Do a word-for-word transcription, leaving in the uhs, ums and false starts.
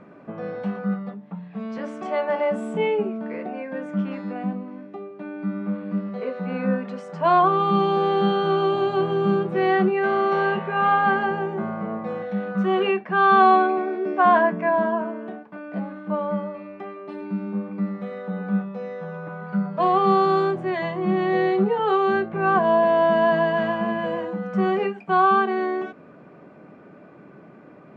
Just him and his secret he was keeping. If you just told in your breath till you come back up in full. Hold in your breath till you thought it